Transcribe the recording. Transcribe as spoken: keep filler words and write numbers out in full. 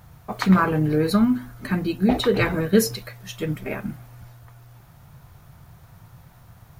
optimalen Lösung kann die Güte der Heuristik bestimmt werden.